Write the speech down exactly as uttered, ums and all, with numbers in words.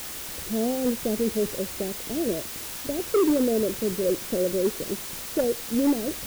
Palm Self-Imposed Aesthetic on it. That's going to be a moment for great celebration. So you might